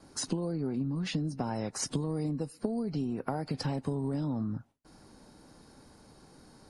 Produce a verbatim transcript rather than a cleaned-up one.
Explore your emotions by exploring the four D archetypal realm.